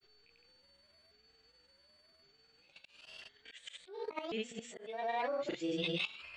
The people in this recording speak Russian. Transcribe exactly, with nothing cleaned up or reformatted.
Белорусский